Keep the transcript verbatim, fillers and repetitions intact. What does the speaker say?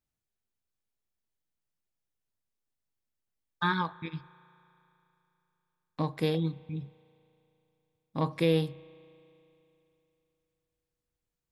Ah, ok. Ok, ok. Ok.